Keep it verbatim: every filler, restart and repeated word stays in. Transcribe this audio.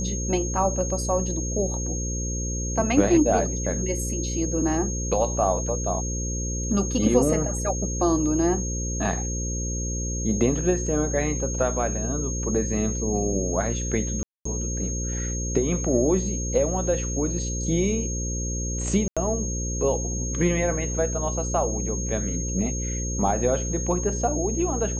mental, para tua saúde do corpo. Também tem um pouco Verdade, disso cara. nesse sentido, né? Total, total. No que que E você um, está se ocupando, né? é, e dentro desse tema que a gente está trabalhando, por exemplo, a respeito do, do tempo. Tempo hoje é uma das coisas que, se não, bom, primeiramente vai estar a nossa saúde, obviamente, né? Mas eu acho que depois da saúde, uma das